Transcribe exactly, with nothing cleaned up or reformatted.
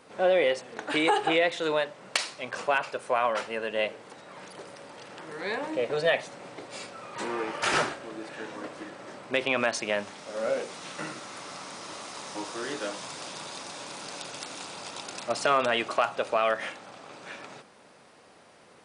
Oh, there he is. He, he actually went and clapped a flower the other day. Really? Okay, who's next? Making a mess again. Alright. Burrito. I was telling him how you clapped a flower.